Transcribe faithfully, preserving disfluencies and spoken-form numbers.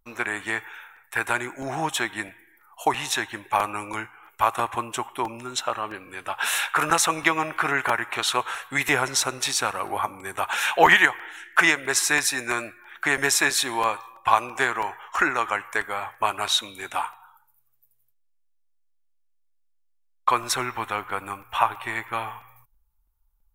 사람들에게 대단히 우호적인, 호의적인 반응을 받아본 적도 없는 사람입니다. 그러나 성경은 그를 가리켜서 위대한 선지자라고 합니다. 오히려 그의 메시지는 그의 메시지와 반대로 흘러갈 때가 많았습니다. 건설보다가는 파괴가